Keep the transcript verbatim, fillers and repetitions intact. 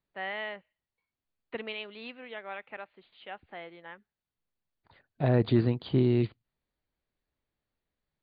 Até terminei o livro e agora quero assistir a série, né? É, dizem que